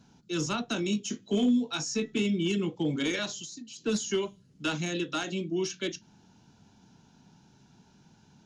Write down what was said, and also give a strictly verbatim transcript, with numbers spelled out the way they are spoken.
exatamente como a C P M I no Congresso se distanciou da realidade em busca de